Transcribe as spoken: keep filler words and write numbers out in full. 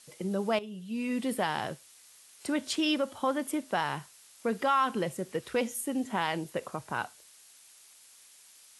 in the way you deserve to achieve a positive birth, regardless of the twists and turns that crop up.